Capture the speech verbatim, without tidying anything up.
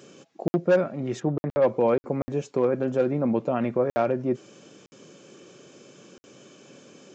Cooper gli subentrò poi come gestore del giardino botanico reale di Edimburgo.